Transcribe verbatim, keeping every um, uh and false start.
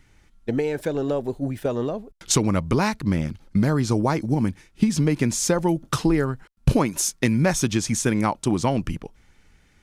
The man fell in love with who he fell in love with. So when a black man marries a white woman, he's making several clear points and messages he's sending out to his own people.